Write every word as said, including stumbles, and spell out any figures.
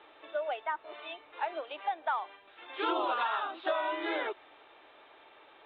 则伟大复兴而努力奋斗。祝党生日